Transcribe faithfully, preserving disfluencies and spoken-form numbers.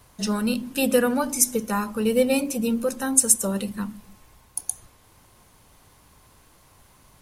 stagioni videro molti spettacoli ed eventi di importanza storica.